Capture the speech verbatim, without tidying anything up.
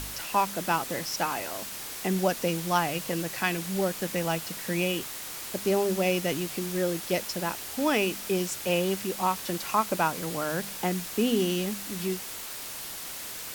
talk about their style and what they like and the kind of work that they like to create. But the only way that you can really get to that point is A, if you often talk about your work, and B, you